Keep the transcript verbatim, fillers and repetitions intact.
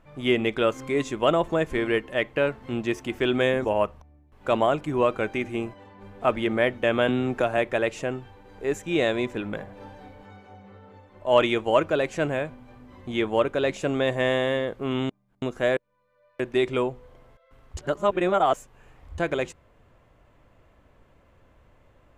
ये Nicolas Cage one of my favourite actor, जिसकी फिल्में बहुत कमाल की हुआ करती थी। अब ये मैट डेमन का है कलेक्शन, इसकी एवी फिल्म है और ये वॉर कलेक्शन है। ये वॉर कलेक्शन में है, खैर देख लो, अच्छा कलेक्शन।